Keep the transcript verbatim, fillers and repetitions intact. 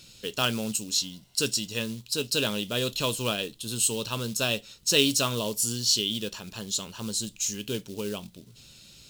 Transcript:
北大联盟主席这几天这这两个礼拜又跳出来，就是说他们在这一张劳资协议的谈判上，他们是绝对不会让步。